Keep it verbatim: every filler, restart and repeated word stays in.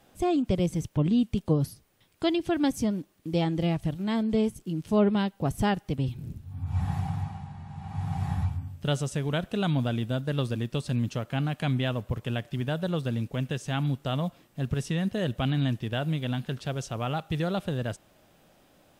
sea intereses políticos. Con información de Andrea Fernández, informa Cuasar T V. Tras asegurar que la modalidad de los delitos en Michoacán ha cambiado porque la actividad de los delincuentes se ha mutado, el presidente del P A N en la entidad, Miguel Ángel Chávez Zavala, pidió a la Federación